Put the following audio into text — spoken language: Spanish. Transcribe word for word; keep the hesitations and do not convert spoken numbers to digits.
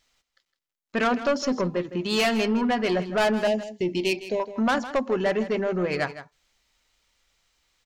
Pronto se convertirían en una de las bandas de directo más populares de Noruega.